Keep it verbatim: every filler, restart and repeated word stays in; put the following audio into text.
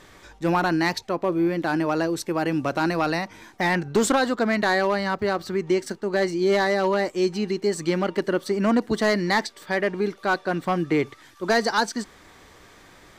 जो हमारा next top up event आने वाला है उसके बारे में बताने वाले हैं। एंड दूसरा जो कमेंट आया हुआ है यहाँ पे आप सभी देख सकते हो गाइज, ये आया हुआ है एजी रितेश गेमर की तरफ से। इन्होंने पूछा है नेक्स्ट फेडेड विल का कंफर्म डेट। तो गाइज आज की